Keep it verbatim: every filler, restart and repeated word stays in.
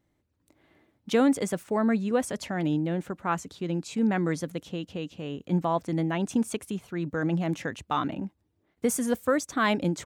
Jones is a former U S attorney known for prosecuting two members of the K K K involved in the nineteen sixty-three Birmingham church bombing. This is the first time in